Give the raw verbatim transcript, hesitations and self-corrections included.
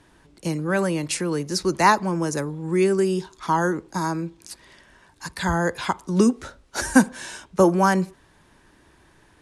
And really and truly, this was that one was a really hard um, a car hard loop, but one